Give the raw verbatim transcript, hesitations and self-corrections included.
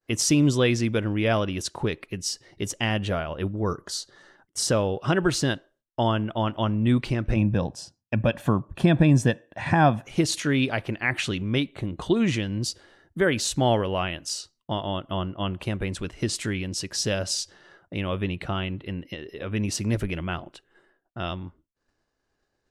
It seems lazy, but in reality, it's quick. It's it's agile. It works. So one hundred percent on on on new campaign builds. But for campaigns that have history, I can actually make conclusions. Very small reliance on on on campaigns with history and success, you know, of any kind, in of any significant amount. Um,